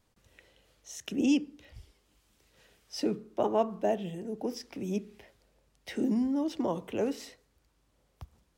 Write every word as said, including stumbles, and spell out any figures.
Skvip. Suppa var bare noe skvip, tunn og smakløs.